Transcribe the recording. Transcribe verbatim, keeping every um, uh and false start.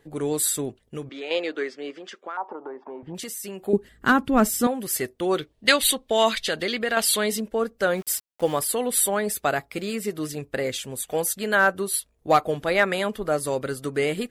Grosso. No biênio dois mil e vinte e quatro a dois mil e vinte e cinco, a atuação do setor deu suporte a deliberações importantes, como as soluções para a crise dos empréstimos consignados, o acompanhamento das obras do B R